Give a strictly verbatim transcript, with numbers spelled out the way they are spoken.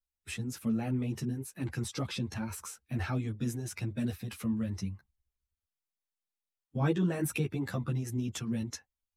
options for land maintenance and construction tasks, and how your business can benefit from renting. Why do landscaping companies need to rent?